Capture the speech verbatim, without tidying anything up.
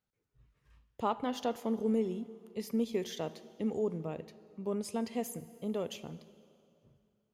Partnerstadt von Rumilly ist Michelstadt im Odenwald, Bundesland Hessen in Deutschland.